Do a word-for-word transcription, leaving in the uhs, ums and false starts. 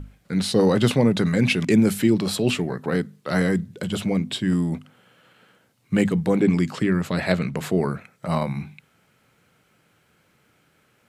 And so I just wanted to mention, in the field of social work, right, I, I just want to make abundantly clear, if I haven't before, um,